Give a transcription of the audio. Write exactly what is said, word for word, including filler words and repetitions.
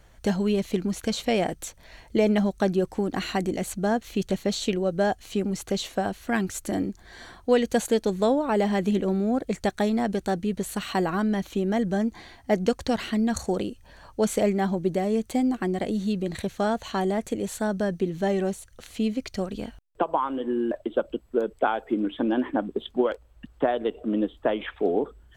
تهوية في المستشفيات، لأنه قد يكون أحد الأسباب في تفشي الوباء في مستشفى فرانكستون. ولتسليط الضوء على هذه الأمور التقينا بطبيب الصحة العامة في ملبورن الدكتور حنا خوري، وسألناه بداية عن رأيه بانخفاض حالات الإصابة بالفيروس في فيكتوريا. طبعا إذا بتعرفي إنه صرنا نحن بالأسبوع الثالث من ستاج فور،